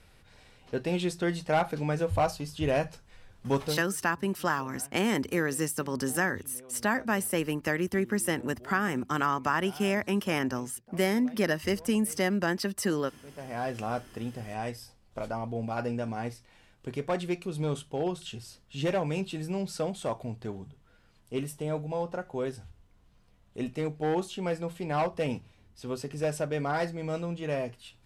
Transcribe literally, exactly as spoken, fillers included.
Eu tenho gestor de tráfego, mas eu faço isso direto. Botando... Show-stopping flowers and irresistible desserts. Start by saving thirty-three percent with Prime on all body care and candles. Then get a fifteen stem bunch of tulip. cinquenta reais lá, trinta reais, pra dar uma bombada ainda mais. Porque pode ver que os meus posts, geralmente, eles não são só conteúdo. Eles têm alguma outra coisa. Ele tem o post, mas no final tem. Se você quiser saber mais, me manda um direct.